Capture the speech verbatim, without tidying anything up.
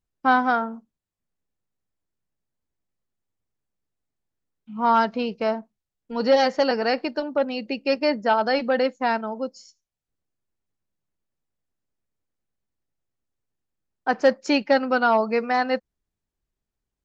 हाँ हाँ। हाँ ठीक है। मुझे ऐसे लग रहा है कि तुम पनीर टिक्के के ज्यादा ही बड़े फैन हो कुछ। अच्छा चिकन बनाओगे, मैंने